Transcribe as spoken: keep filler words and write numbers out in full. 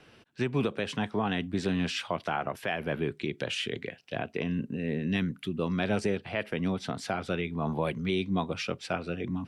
Azért Budapestnek van egy bizonyos határa, felvevő képessége. Tehát én nem tudom, mert azért hetven-nyolcvan százalékban, vagy még magasabb százalékban